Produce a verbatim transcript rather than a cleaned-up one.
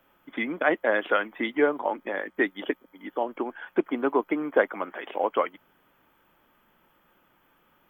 點解誒上次央行誒即係議息會議當中都見到個經濟嘅問題所在？